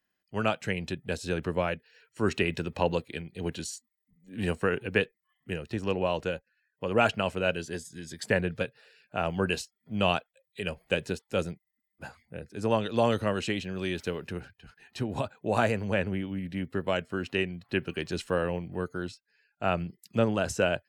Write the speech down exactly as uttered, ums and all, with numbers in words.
we're not trained to necessarily provide first aid to the public, in, in which is, you know, for a bit, you know, it takes a little while to, well, the rationale for that is is, is extended, but um, we're just not, you know, that just doesn't, it's a longer longer conversation really as to to to, to why and when we, we do provide first aid, and typically just for our own workers. Um, nonetheless, uh,